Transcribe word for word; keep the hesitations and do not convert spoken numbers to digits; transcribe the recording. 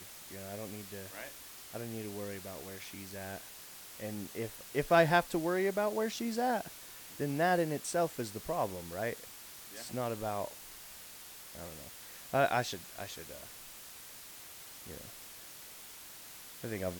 You know, I don't need to. Right. I don't need to worry about where she's at. And if if I have to worry about where she's at, then that in itself is the problem, right? Yeah. It's not about. I don't know. I, I should. I should. Uh, you know. I think I've